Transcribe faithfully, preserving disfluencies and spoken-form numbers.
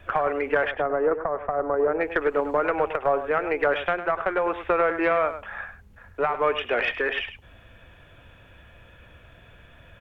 کار میگشتن و یا کارفرمایانی که به دنبال متقاضیان میگشتن داخل استرالیا رواج داشتش.